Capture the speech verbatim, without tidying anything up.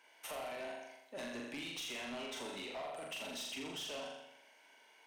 file and the B channel to the upper transducer